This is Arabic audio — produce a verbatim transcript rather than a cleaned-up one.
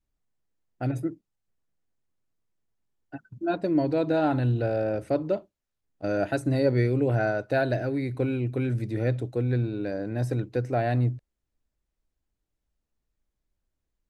انا سم- سمعت الموضوع ده عن الفضة. آه، حاسس ان هي بيقولوا هتعلى قوي، كل كل الفيديوهات وكل ال- الناس اللي بتطلع يعني.